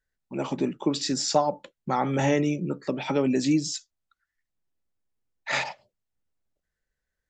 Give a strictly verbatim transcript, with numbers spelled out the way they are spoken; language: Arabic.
وناخد الكرسي الصعب مع عم هاني ونطلب الحجر اللذيذ.